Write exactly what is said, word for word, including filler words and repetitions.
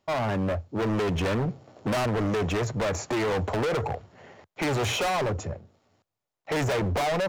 non-religion, non-religious, but still political. He's a charlatan. He's a bona